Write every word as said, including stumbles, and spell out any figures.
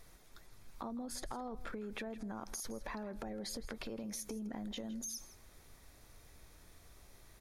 Almost all pre-dreadnoughts were powered by reciprocating steam engines.